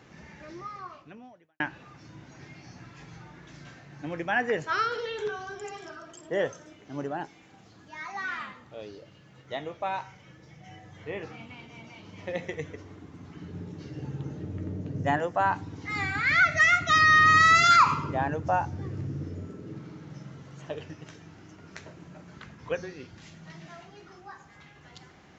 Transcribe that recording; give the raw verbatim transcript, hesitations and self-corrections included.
Nemu. Nemu di mana? Nemu di mana, Zil? Zil, nemu di mana? Jalan. Oh iya. Jangan lupa. Zil. Jangan lupa. Ah, sakit. Jangan lupa. Sakit. Kuat tuh sih.